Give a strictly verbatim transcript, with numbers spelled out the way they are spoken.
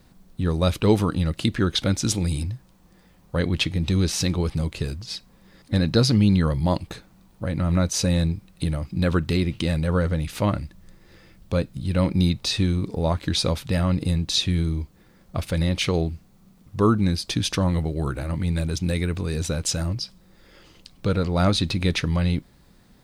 your leftover, you know, keep your expenses lean, right? What you can do is single with no kids. And it doesn't mean you're a monk, right? No, I'm not saying, you know, never date again, never have any fun. But you don't need to lock yourself down into a financial burden is too strong of a word. I don't mean that as negatively as that sounds. But it allows you to get your money